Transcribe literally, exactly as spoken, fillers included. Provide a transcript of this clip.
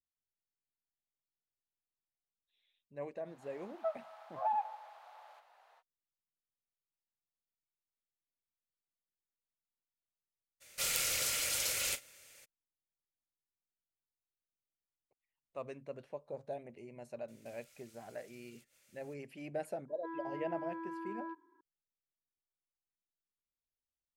ناوي تعمل زيهم؟ طب انت بتفكر تعمل ايه مثلا؟ مركز على ايه؟ ناوي في مثلا بلد معينة مركز فيها؟